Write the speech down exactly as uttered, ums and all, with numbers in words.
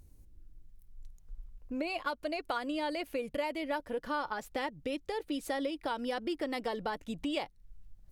में अपने पानी आह्‌ले फिल्टरै दे रक्ख रखाऽ आस्तै बेहतर फीसा लेई कामयाबी कन्नै गल्ल बात कीती ऐ।